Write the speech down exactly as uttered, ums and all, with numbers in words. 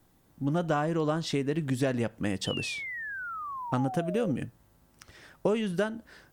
buna dair olan şeyleri güzel yapmaya çalış. Anlatabiliyor muyum? O yüzden